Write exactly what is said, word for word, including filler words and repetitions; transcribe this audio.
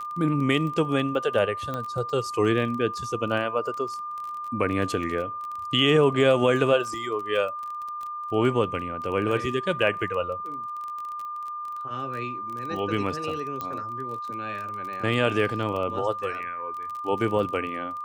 Main main तो main बात है डायरेक्शन अच्छा था, स्टोरी लाइन भी अच्छे से बनाया हुआ था, तो बढ़िया चल गया। ये हो गया, वर्ल्ड वार जी हो गया, वो भी बहुत बढ़िया था। वर्ल्ड वार जी देखा ब्रैड पिट वाला? हाँ भाई मैंने वो भी मस्त था, लेकिन उसका नाम भी बहुत सुना है यार मैंने। नहीं यार देखना हुआ, बहुत बढ़िया है वो भी, वो भी बहुत बढ़िया है।